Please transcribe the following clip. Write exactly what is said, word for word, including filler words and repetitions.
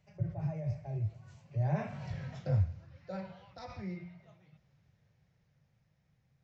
Berbahaya sekali, ya. Nah, dan tapi